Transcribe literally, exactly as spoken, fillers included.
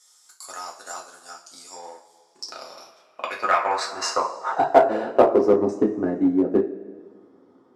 akorát dát do nějakého, uh, aby to dávalo smysl. Na pozornost těch médií, aby